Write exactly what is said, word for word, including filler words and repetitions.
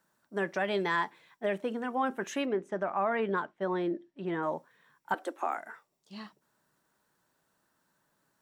They're dreading that. And they're thinking they're going for treatment, so they're already not feeling, you know, up to par. Yeah.